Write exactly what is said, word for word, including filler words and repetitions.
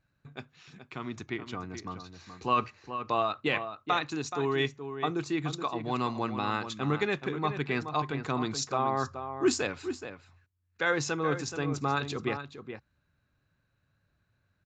Coming to Patreon, Coming to this, Patreon month. this month. Plug, plug. But yeah, but, back, yeah to the story. Back to the story. Undertaker's got a one-on-one match, and we're going to put him up against up-and-coming star Rusev. Rusev. Very similar Very to Sting's similar match. To Sting's It'll be a, match. It'll be a